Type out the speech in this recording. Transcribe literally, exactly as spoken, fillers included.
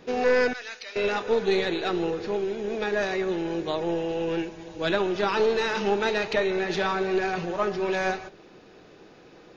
إنا ملكا لقضي الأمر ثم لا ينظرون ولو جعلناه ملكا لجعلناه رجلا